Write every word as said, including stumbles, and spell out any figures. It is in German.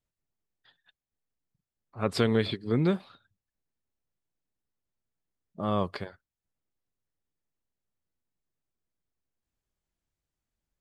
Hat es irgendwelche Gründe? Ah, okay.